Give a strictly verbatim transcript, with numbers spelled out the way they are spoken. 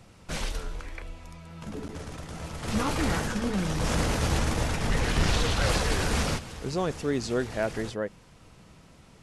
There's only three Zerg hatcheries right